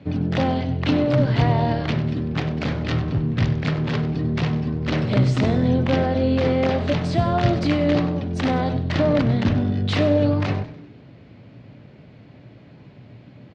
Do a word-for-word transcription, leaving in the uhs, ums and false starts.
that you have. Has anybody ever told you it's not coming true?